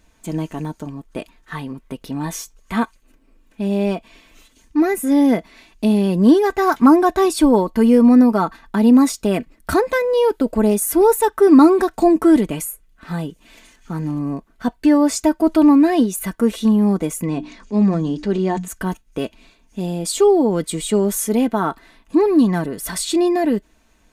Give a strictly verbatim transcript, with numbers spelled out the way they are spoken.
じゃないかなと思って、はい、持ってきました。えー、まず、えー、新潟漫画大賞というものがありまして、簡単に言うとこれ創作漫画コンクールです。はい。あの、発表したことのない作品をですね、主に取り扱って、えー、賞を受賞すれば本になる、冊子になる